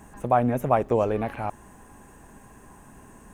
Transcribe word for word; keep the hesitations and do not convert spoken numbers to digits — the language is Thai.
สบายเนื้อสบายตัวเลยนะครับ